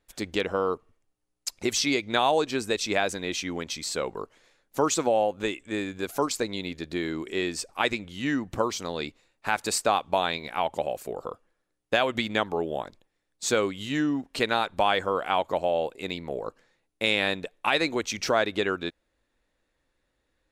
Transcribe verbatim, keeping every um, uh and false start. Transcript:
to get her, if she acknowledges that she has an issue when she's sober, first of all, the, the, the first thing you need to do is, I think you personally have to stop buying alcohol for her. That would be number one. So you cannot buy her alcohol anymore. And I think what you try to get her to